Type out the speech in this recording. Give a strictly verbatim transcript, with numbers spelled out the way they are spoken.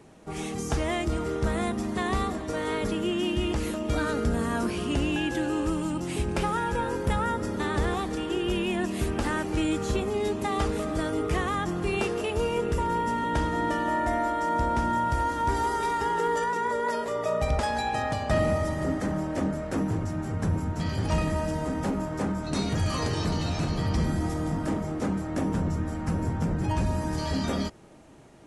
Senyuman abadi walau hidup kadang tak adil, tapi cinta lengkapi kita.